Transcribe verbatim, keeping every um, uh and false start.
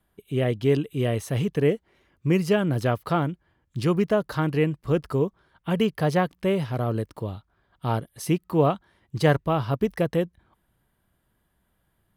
ᱮᱭᱟᱭᱜᱮᱞ ᱮᱭᱟᱭ ᱥᱟᱹᱦᱤᱛ ᱨᱮ ᱢᱤᱨᱡᱟ ᱱᱟᱡᱟᱯᱷ ᱠᱷᱟᱱ ᱡᱚᱵᱤᱛᱟ ᱠᱷᱟᱱ ᱨᱮᱱ ᱯᱷᱟᱹᱫᱽ ᱠᱚ ᱟᱹᱰᱤ ᱠᱟᱡᱟᱠ ᱛᱮᱭ ᱦᱟᱨᱟᱣ ᱞᱮᱫ ᱠᱚᱣᱟ ᱟᱨ ᱥᱤᱠᱷ ᱠᱚᱣᱟᱜ ᱡᱟᱨᱯᱟ ᱦᱟᱹᱯᱤᱫ ᱠᱟᱛᱮ